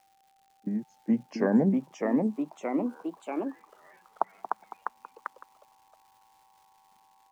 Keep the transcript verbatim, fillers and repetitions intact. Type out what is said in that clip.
Do you speak German? Speak German? Speak German? Speak German?